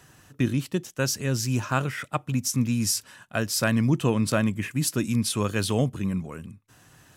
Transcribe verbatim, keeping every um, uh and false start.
berichtet, dass er sie harsch abblitzen ließ, als seine Mutter und seine Geschwister ihn zur Raison bringen wollen.